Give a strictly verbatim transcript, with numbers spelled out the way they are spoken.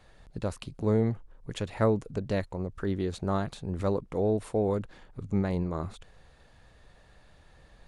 The dusky gloom, which had held the deck on the previous night, enveloped all forward of the mainmast.